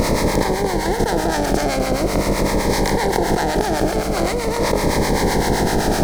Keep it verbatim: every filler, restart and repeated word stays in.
ให้กูไป